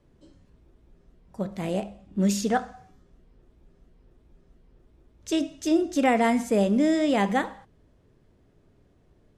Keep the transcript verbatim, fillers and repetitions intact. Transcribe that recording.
答え、むしろ。ちっちんちららんせぬやが。